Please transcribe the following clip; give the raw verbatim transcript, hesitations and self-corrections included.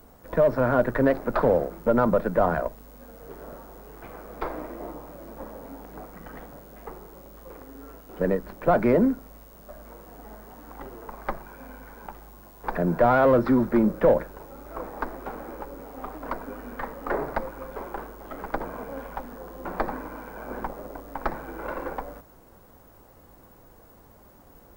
Tells her how to connect the call, the number to dial. Then it's plug in and dial as you've been taught.